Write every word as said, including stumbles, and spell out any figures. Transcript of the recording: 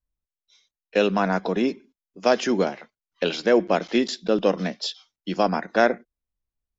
El manacorí va jugar els deu partits del torneig i va marcar